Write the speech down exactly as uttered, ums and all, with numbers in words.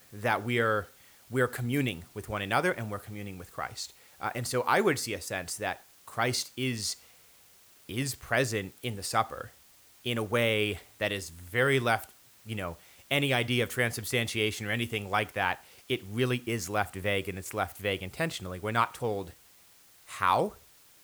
that we are we are communing with one another and we're communing with Christ. Uh, and so I would see a sense that Christ is is present in the supper in a way that is very left, you know, any idea of transubstantiation or anything like that. It really is left vague, and it's left vague intentionally. We're not told how